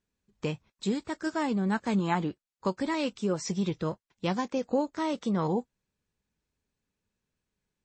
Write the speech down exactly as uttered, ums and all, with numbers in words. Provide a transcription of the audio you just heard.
で、住宅街の中にある小倉駅を過ぎると、やがて高架駅の大